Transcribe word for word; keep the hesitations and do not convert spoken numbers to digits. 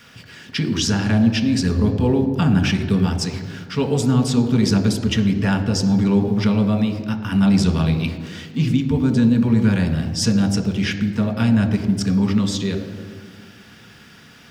Či už zahraničných z Europolu a našich domácich. Šlo o znalcov, ktorí zabezpečili dáta z mobilov obžalovaných a analyzovali ich. Ich výpovede neboli verejné. Senát sa totiž pýtal aj na technické možnosti